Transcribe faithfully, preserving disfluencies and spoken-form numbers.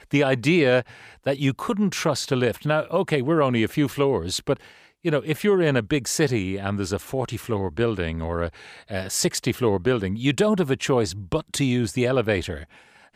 the idea that you couldn't trust a lift. Now, okay, we're only a few floors, but you know, if you're in a big city and there's a forty-floor building or a, a sixty-floor building, you don't have a choice but to use the elevator.